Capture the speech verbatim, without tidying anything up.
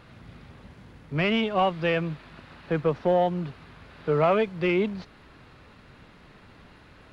Many of them who performed heroic deeds